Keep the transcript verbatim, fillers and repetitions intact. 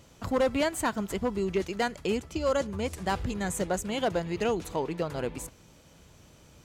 ხურებიან სახელმწიფო ბიუჯეტიდან ერთიორად მეტ დაფინანსებას მიიღებენ, ვიდრე უცხოური დონორების.